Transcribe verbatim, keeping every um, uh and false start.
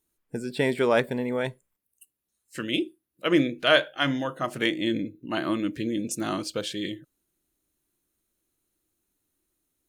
Has it changed your life in any way? For me? I mean, that I'm more confident in my own opinions now, especially.